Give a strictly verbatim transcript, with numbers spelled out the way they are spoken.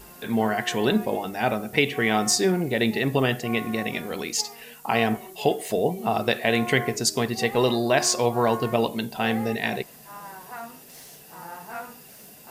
more actual info on that on the Patreon soon, getting to implementing it and getting it released. I am hopeful uh, that adding trinkets is going to take a little less overall development time than adding